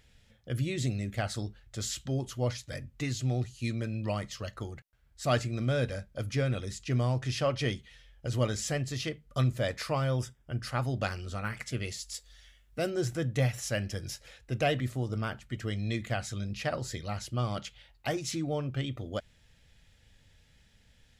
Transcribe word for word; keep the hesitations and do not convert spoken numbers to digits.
of using Newcastle to sportswash their dismal human rights record, citing the murder of journalist Jamal Khashoggi, as well as censorship, unfair trials and travel bans on activists. Then there's the death sentence. The day before the match between Newcastle and Chelsea last March, eighty-one people were